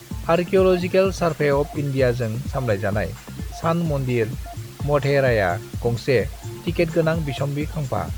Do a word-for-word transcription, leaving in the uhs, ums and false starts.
आर्किअलजिकेल survey of इन्डियाजों सामलायजानाय सान मन्दिर मधेराया गंसे टिकेट गोनां बिसम्बि खाम्फा।